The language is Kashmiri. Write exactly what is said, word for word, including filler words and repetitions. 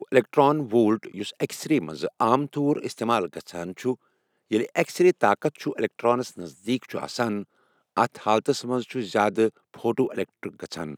الیکٹران وولٹ یُس ایکس رے منٛز عام طور استعمال گژھان چھُ ییٚلہِ ایکس رے طاقت چھُ الیکٹرانس نزدیٖک چھُ آسان اَتھ حالتس منٛز چھُ زیادٕ فوٹو الیکٹرک گژھان